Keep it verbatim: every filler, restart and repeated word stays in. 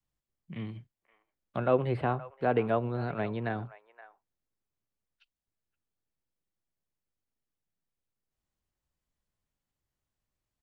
Ừ. Còn ông thì sao? Gia đình ông dạo này như nào?